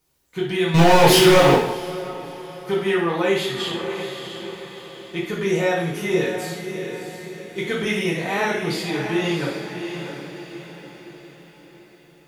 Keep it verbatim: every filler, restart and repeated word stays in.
Could be a moral struggle. Could be a relationship. It could be having kids. It could be the inadequacy of being a